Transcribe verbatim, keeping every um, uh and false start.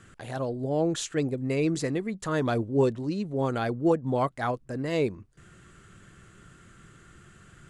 I had a long string of names, and every time I would leave one, I would mark out the name.